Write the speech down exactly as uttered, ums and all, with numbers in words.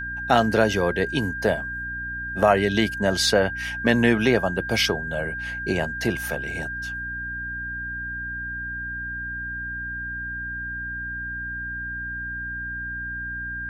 Andra gör det inte. Varje liknelse med nu levande personer är en tillfällighet.